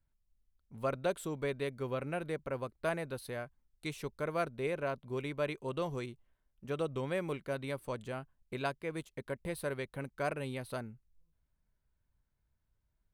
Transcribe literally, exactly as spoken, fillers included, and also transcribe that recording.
ਵਰਦਕ ਸੂਬੇ ਦੇ ਗਵਰਨਰ ਦੇ ਪ੍ਰਵਕਤਾ ਨੇ ਦੱਸਿਆ ਕਿ ਸ਼ੁੱਕਰਵਾਰ ਦੇਰ ਰਾਤ ਗੋਲੀਬਾਰੀ ਉਦੋਂ ਹੋਈ ਜਦੋਂ ਦੋਵੇਂ ਮੁਲਕਾਂ ਦੀਆਂ ਫੌਜਾਂ ਇਲਾਕੇ ਵਿੱਚ ਇਕੱਠੇ ਸਰਵੇਖਣ ਕਰ ਰਹੀਆਂ ਸਨ।